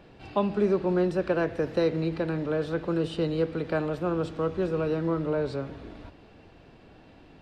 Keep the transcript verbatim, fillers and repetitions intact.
Ompli documents de caràcter tècnic en anglès reconeixent i aplicant les normes pròpies de la llengua anglesa.